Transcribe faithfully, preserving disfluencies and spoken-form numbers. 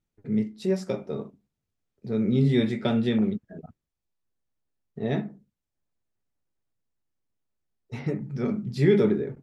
めっちゃ安かったの。そのにじゅうよじかんジムみたいな。えどじゅうドルだよ。